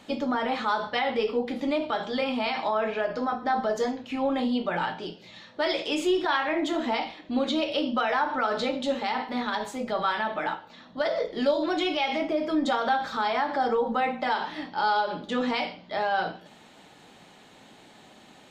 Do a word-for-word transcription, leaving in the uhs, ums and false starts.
कि तुम्हारे हाथ पैर देखो कितने पतले हैं और तुम अपना वजन क्यों नहीं बढ़ाती। वेल इसी कारण जो है मुझे एक बड़ा प्रोजेक्ट जो है अपने हाथ से गंवाना पड़ा। वेल well, लोग मुझे कहते थे तुम ज़्यादा खाया करो, बट uh, जो है uh,